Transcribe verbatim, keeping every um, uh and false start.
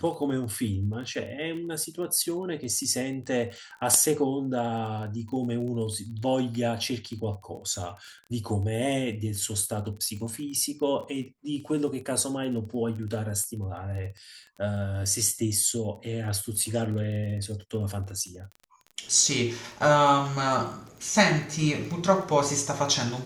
po' come un film, cioè è una situazione che si sente a seconda di come uno si voglia cerchi qualcosa, di come è, del suo stato psicofisico e di quello che casomai lo può aiutare a stimolare eh, se stesso e a stuzzicarlo e soprattutto la fantasia. Sì, ehm, senti, purtroppo si sta facendo un